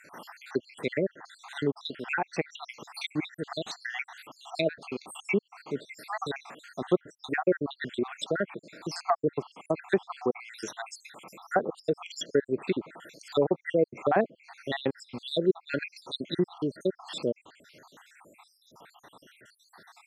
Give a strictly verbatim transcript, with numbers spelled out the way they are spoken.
Okay, looks like the context represents it's a book together and to do started. This is what the context is. That is the spread with you. So hopefully that and every time to use this